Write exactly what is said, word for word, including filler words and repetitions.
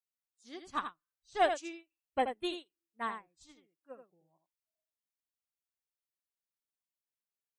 职场、社区、本地乃至各国。